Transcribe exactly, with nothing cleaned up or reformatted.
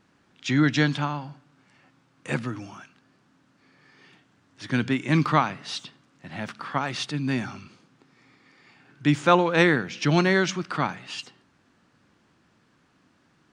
Jew or Gentile, everyone is going to be in Christ and have Christ in them. Be fellow heirs, joint heirs with Christ.